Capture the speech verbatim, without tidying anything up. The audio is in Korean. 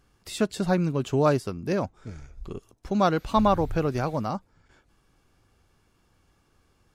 티셔츠 사 입는 걸 좋아했었는데요. 음. 그 푸마를 파마로 패러디하거나